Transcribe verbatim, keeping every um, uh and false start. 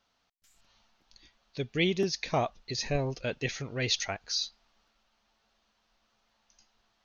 The Breeders' Cup is held at different racetracks.